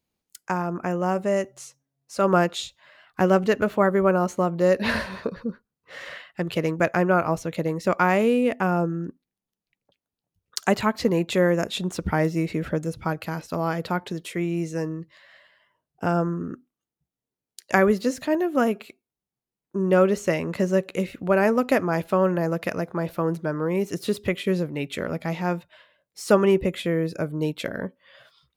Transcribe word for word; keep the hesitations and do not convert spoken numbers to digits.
Um, I love it so much. I loved it before everyone else loved it. I'm kidding, but I'm not also kidding. So I um I talk to nature. That shouldn't surprise you if you've heard this podcast a lot. I talk to the trees, and um I was just kind of like noticing, because like if when I look at my phone and I look at like my phone's memories, it's just pictures of nature. Like I have so many pictures of nature.